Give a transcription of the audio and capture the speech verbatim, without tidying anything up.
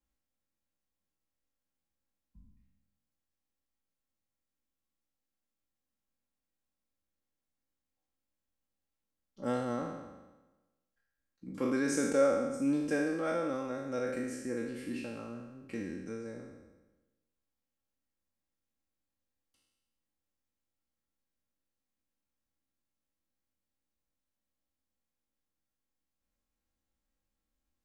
Aham. Poderia ser até. Nintendo não era não, né? Não era aqueles que era de ficha não, né? Aquele desenho.